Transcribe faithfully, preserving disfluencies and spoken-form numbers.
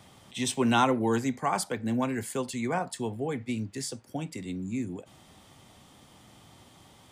just were not a worthy prospect, and they wanted to filter you out to avoid being disappointed in you.